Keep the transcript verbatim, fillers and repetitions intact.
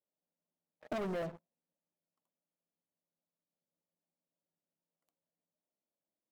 uno.